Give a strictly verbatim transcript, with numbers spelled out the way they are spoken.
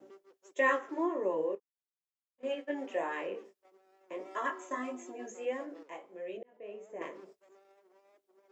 Strathmore Road, Haven Drive, and Art Science Museum at Marina Bay Sands.